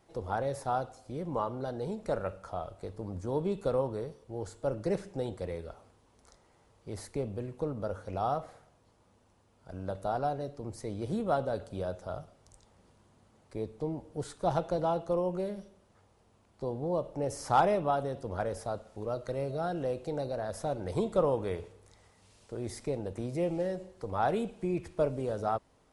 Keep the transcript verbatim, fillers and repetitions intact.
तुम्हारे साथ ये मामला नहीं कर रखा कि तुम जो भी करोगे वो उस पर गिरफ्त नहीं करेगा। इसके बिल्कुल बरखिलाफ़ अल्लाह ताला ने तुमसे यही वादा किया था कि तुम उसका हक़ अदा करोगे तो वो अपने सारे वादे तुम्हारे साथ पूरा करेगा, लेकिन अगर ऐसा नहीं करोगे तो इसके नतीजे में तुम्हारी पीठ पर भी अज़ाब